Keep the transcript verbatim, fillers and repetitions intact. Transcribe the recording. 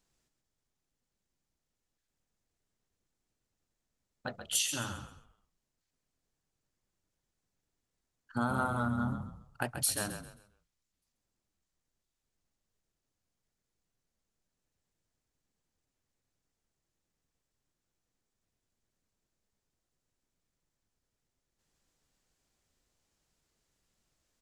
अच्छा। हाँ हाँ हाँ हाँ, अच्छा।